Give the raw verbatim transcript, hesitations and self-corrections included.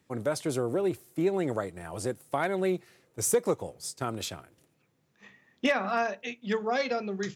what investors are really feeling right now? Is it finally the cyclicals time to shine? Yeah, uh, you're right on the